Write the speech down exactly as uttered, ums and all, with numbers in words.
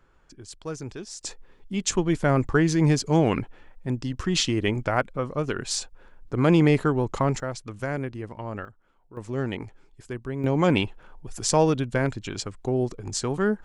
is pleasantest, each will be found praising his own and depreciating that of others. The money-maker will contrast the vanity of honor or of learning, if they bring no money, with the solid advantages of gold and silver,